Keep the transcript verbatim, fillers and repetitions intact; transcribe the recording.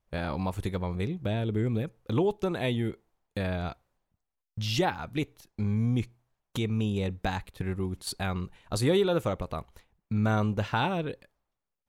Eh, och man får tycka vad man vill, bä eller bu om det. Låten är ju eh, jävligt mycket mer back to the roots än... Alltså jag gillade förra plattan. Men det här